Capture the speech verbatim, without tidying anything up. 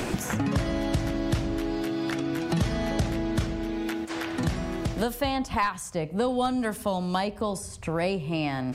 The fantastic, the wonderful Michael Strahan.